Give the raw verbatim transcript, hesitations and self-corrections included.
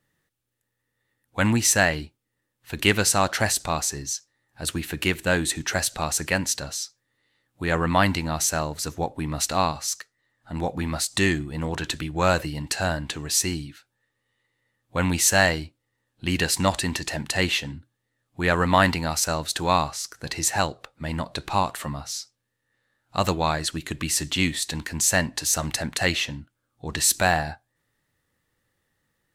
When we say, "Forgive us our trespasses, as we forgive those who trespass against us," we are reminding ourselves of what we must ask and what we must do in order to be worthy in turn to receive. When we say, "Lead us not into temptation," we are reminding ourselves to ask that His help may not depart from us. Otherwise we could be seduced and consent to some temptation or despair.